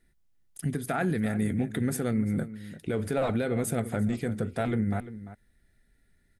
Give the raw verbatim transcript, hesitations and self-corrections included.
انت بتتعلم يعني، ممكن مثلا لو بتلعب لعبه مثلا في امريكا انت بتتعلم